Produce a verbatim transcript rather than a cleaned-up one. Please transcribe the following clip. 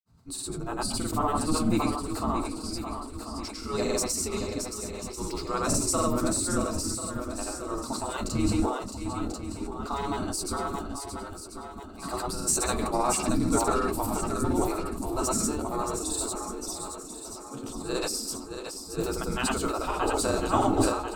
To the masterminds of the economies, truly I say, little dress, self service, client T V, comments, becomes the second wash, and the third wash, and the fourth, lesson, this, this, this is the master of the house at home.